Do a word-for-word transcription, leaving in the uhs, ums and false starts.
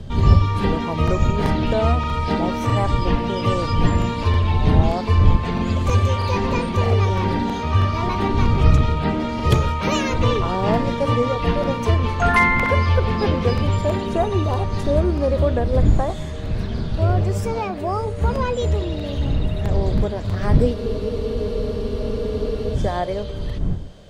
चलो हम लोग इसका मॉब स्क्रैप लेते हैं और हाँ निकल गई अपने बच्चे। जल्दी चल चल यार चल, मेरे को डर लगता है। वो दूसरे वो ऊपर वाली तुमने वो ऊपर आ गई। जा रहे हो?